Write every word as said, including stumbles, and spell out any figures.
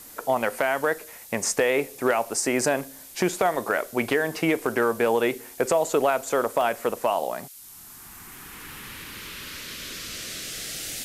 on their fabric and stay throughout the season, choose Thermagrip. We guarantee it for durability. It's also lab certified for the following: